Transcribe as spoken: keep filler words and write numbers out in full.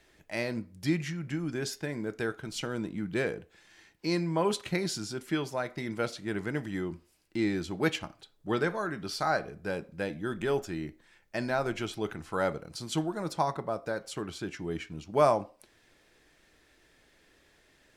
And did you do this thing that they're concerned that you did? In most cases, it feels like the investigative interview is a witch hunt, where they've already decided that, that you're guilty, and now they're just looking for evidence. And so we're going to talk about that sort of situation as well.